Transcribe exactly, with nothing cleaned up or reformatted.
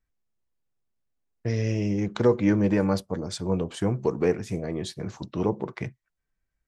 Eh, creo que yo me iría más por la segunda opción, por ver cien años en el futuro, porque